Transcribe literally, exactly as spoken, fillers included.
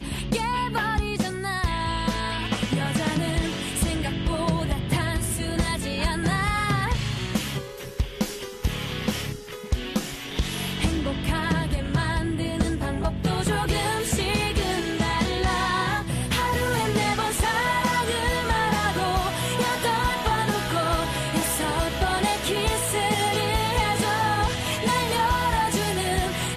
깨버리잖아. 여자는 생각보다 단순하지 않아. 행복하게 만드는 방법도 조금씩은 달라. 하루에 네 번 사랑을 말하고 여덟 번 웃고 여섯 번의 키스를 해줘. 날 열어주는